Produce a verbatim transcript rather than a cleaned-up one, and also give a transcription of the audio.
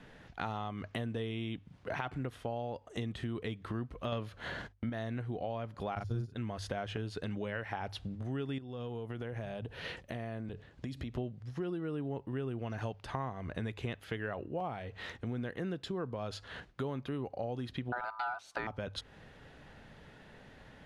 Um, and they happen to fall into a group of men who all have glasses and mustaches and wear hats really low over their head. And these people really, really, really want to help Tom, and they can't figure out why. And when they're in the tour bus going through, all these people stop at